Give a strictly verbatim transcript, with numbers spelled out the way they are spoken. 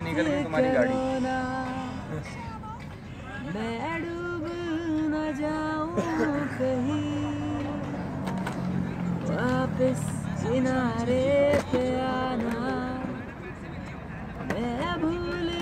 निकल गई तुम्हारी गाड़ी। मैं डूब न जाऊं कहीं, वापस किनारे पे आना मैं भूल